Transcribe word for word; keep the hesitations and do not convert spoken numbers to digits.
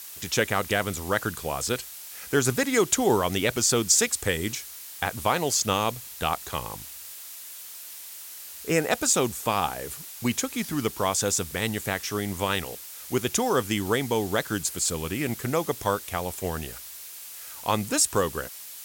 To check out Gavin's record closet, there's a video tour on the Episode six page at vinyl snob dot com. In Episode five, we took you through the process of manufacturing vinyl with a tour of the Rainbow Records facility in Canoga Park, California. On this program,